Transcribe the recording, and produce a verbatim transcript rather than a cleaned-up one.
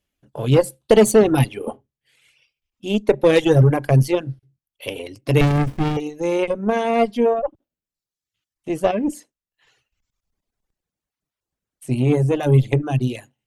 Hoy es trece de mayo y te puede ayudar una canción. El trece de mayo, ¿sí sabes? Sí, es de la Virgen María.